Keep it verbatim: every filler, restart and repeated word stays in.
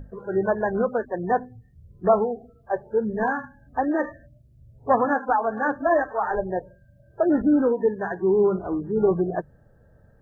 لمن لم يطق النفس له السنة النفس. وهناك بعض الناس لا يقوى على النفس فيزيله بالمعجون أو يزيله بالأسفل